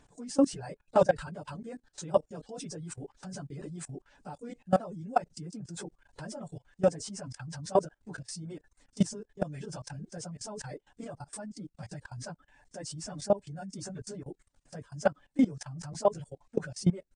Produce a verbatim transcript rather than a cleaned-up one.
灰收起来，倒在坛的旁边，随后要脱去这衣服，穿上别的衣服，把灰拿到营外洁净之处。坛上的火要在漆上常常烧着，不可熄灭。祭司要每日早晨在上面烧柴，并要把燔祭摆在坛上，在其上烧平安祭牲的脂油。在坛上必有常常烧着的火，不可熄灭。